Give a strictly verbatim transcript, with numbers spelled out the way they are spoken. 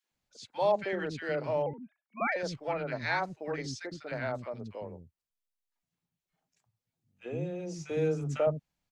Small favorites here at home. Minus one and a half, forty-six and a half on the total. This is a tough